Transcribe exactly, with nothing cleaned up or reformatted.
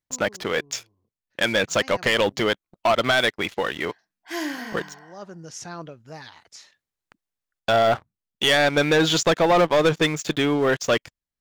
next to it. And then it's like, okay, it'll do it automatically for you. I'm loving the sound of that. Uh, yeah, and then there's just like a lot of other things to do where it's like